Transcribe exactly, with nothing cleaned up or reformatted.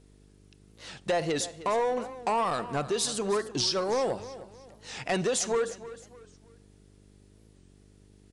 that his own arm, now this is the word zeroah, and this word